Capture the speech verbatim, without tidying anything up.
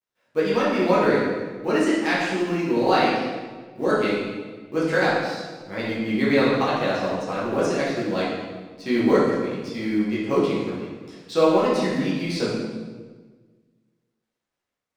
But you might be wondering, what is it actually like working with Travis, right? You, you hear me on the podcast all the time, but what's it actually like to work with me, to get coaching from me? So I wanted to read you some